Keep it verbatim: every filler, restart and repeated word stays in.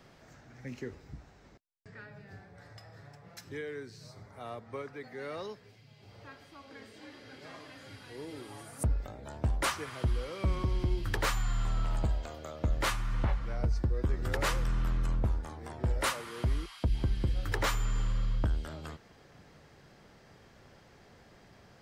Thank you. Here is our birthday girl. Oh, say hello. That's birthday girl. Maybe already.